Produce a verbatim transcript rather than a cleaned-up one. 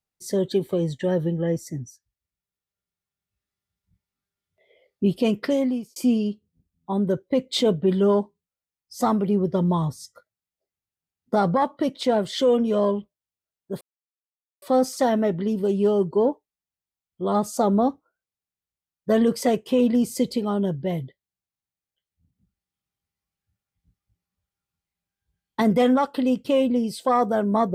searching for his driving license. You can clearly see on the picture below somebody with a mask. The above picture I've shown you all the first time, I believe a year ago, last summer. That looks like Kaylee sitting on a bed. And then luckily Kaylee's father and mother